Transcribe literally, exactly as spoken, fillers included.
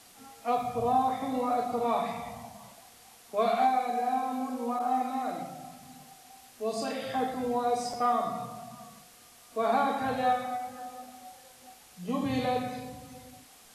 أفراح وأتراح، وآلام وآمال، وصحة وأسقام. وهكذا جبلت